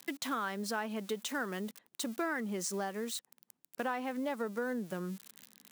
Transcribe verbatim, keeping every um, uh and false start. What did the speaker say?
At times I had determined to burn his letters, but I have never burned them.